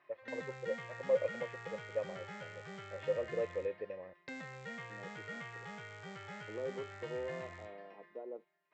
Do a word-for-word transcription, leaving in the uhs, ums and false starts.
اخر مره شفت اخر مره اخر مره شفت الانسجام معاك يعني انا شغال دلوقتي ولا ايه الدنيا معاك؟ مفيش مشكلة. والله بص هو آه، هبدأ لك